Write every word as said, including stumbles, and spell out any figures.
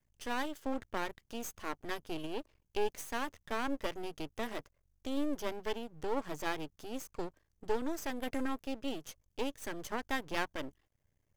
try food park की स्थापना के लिए एक साथ काम करने के तहत तीन जनवरी दो हज़ार इक्कीस को दोनों संगठनों के बीच एक समझौता ज्ञापन